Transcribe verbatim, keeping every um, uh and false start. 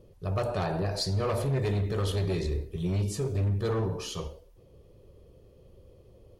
La battaglia segnò la fine dell'impero svedese e l'inizio dell'impero russo.